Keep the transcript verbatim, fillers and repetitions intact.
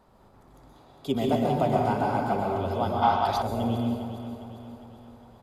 Qui m'ha d'acompanyar a calcular la Joan, que està una mica...